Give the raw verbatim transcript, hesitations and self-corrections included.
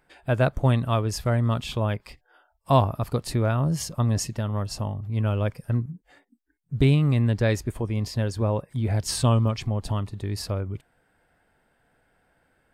At that point, I was very much like, oh, I've got two hours. I'm going to sit down and write a song. You know, like, and being in the days before the internet as well, you had so much more time to do so.